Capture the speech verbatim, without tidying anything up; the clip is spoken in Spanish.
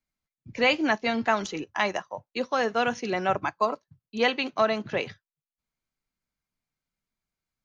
Craig nació en Council, Idaho, hijo de Dorothy Lenore McCord y Elvin Oren Craig.